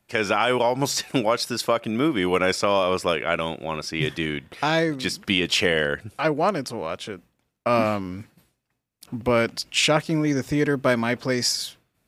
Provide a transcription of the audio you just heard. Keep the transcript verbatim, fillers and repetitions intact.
Because I almost didn't watch this fucking movie. When I saw it, I was like, I don't want to see a dude I, just be a chair. I wanted to watch it. Um, but shockingly, the theater by my place